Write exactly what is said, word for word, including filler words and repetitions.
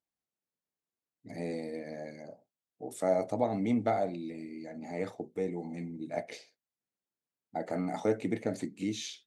آآ فطبعًا مين بقى اللي يعني هياخد باله من الأكل؟ أنا كان أخويا الكبير كان في الجيش